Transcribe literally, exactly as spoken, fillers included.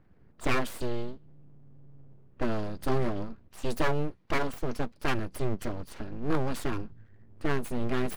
加息的中油，其中高速就占了近九成。那我想这样子应该是